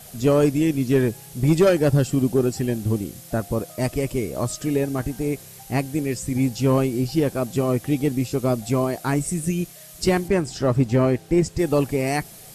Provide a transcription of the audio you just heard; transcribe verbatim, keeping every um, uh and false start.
জয় দিয়ে নিজের বিজয় গাথা শুরু করেছিলেন ধোনি। তারপর একে একে অস্ট্রেলিয়ার মাটিতে একদিনের সিরিজ জয়, এশিয়া কাপ জয়, ক্রিকেট বিশ্বকাপ জয়, আইসিসি চ্যাম্পিয়ন্স ট্রফি জয়, টেস্টে দলকে এক